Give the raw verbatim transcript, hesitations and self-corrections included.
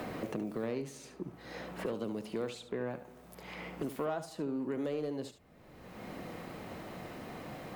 Grant them grace, fill them with your Spirit. And for us who remain in this